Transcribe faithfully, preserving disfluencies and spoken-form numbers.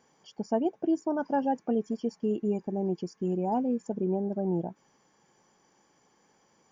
что Совет призван отражать политические и экономические реалии современного мира.